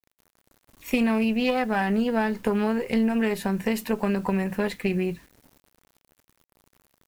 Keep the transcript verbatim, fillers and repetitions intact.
Zinovieva Aníbal tomó el nombre de su ancestro cuando comenzó a escribir.